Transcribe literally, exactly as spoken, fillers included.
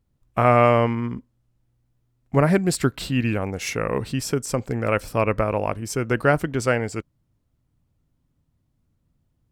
Um, when I had Mister Keaty on the show, he said something that I've thought about a lot. He said the graphic design is a